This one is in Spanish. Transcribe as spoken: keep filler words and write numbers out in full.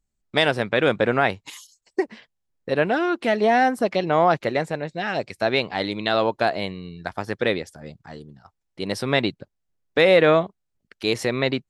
Menos en Perú, en Perú no hay. Pero no, que Alianza, que no, es que Alianza no es nada, que está bien, ha eliminado a Boca en la fase previa, está bien, ha eliminado. Tiene su mérito. Pero que ese mérito